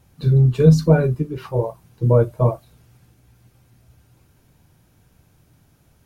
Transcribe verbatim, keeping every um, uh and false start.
Doing just what I did before, the boy thought.